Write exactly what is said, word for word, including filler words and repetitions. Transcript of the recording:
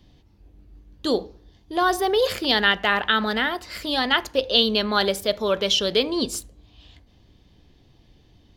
دو. لازمه خیانت در امانت خیانت به عین مال سپرده شده نیست.